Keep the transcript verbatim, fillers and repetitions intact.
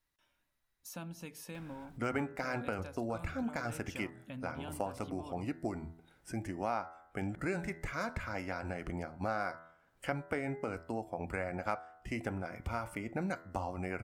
โดยเป็นการเปิดตัวท่ามกลางเศรษฐกิจหลังฟองสบู่ของญี่ปุ่นซึ่งถือว่าเป็นเรื่องที่ท้าทายยาไนเป็นอย่างมากแคมเปญเปิดตัวของแบรนด์นะครับที่จำหน่ายผ้าฟรีซน้ำหนักเบาใน